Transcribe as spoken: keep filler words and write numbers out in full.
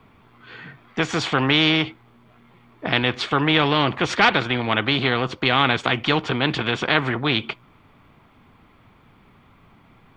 This is for me, and it's for me alone. Because Scott doesn't even want to be here, let's be honest. I guilt him into this every week.